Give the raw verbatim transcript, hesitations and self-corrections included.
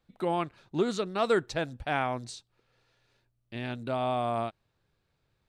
going, lose another ten pounds. And uh,